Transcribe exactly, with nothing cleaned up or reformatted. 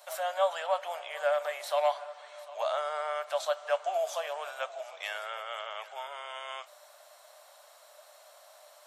فنظرة إلى ميسرة وأن تصدقوا خير لكم إن كنتم